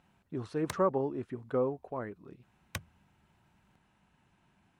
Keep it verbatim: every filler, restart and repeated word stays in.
You'll save trouble if you'll go quietly.